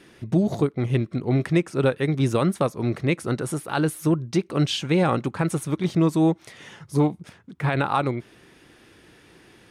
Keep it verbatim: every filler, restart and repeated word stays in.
Buchrücken hinten umknickst oder irgendwie sonst was umknickst und es ist alles so dick und schwer und du kannst es wirklich nur so, so, keine Ahnung,